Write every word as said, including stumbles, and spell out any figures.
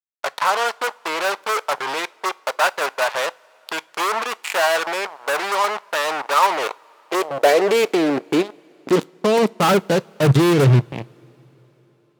अठारह सौ तेरह के अभिलेख से पता चलता है कि कैम्ब्रिजशायर में बरी-ऑन-फैन गांव में एक बैंडी टीम थी जो सौ साल तक अजेय रही थी।